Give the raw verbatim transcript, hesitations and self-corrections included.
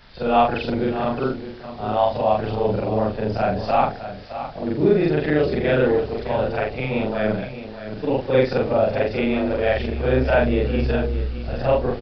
So it offers some good comfort, uh, and also offers a little bit of warmth inside the sock. Uh, we glue these materials together with what's called a titanium laminate. It's little flakes of uh, titanium that we actually put inside the adhesive uh, to help